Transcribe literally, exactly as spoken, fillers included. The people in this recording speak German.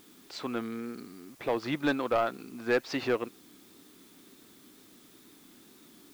zu einem plausiblen oder selbstsicheren